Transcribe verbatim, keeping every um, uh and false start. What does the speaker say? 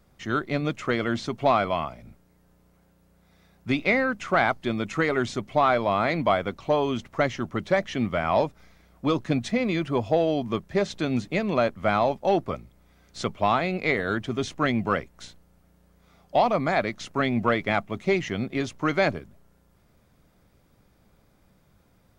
in the trailer supply line. The air trapped in the trailer supply line by the closed pressure protection valve will continue to hold the piston's inlet valve open, supplying air to the spring brakes. Automatic spring brake application is prevented.